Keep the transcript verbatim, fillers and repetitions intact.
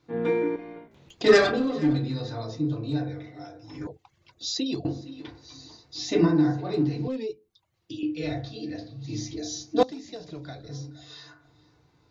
¿Qué tal, amigos? Bienvenidos a la sintonía de Radio C I U, semana cuarenta y nueve, y he aquí las noticias, noticias locales.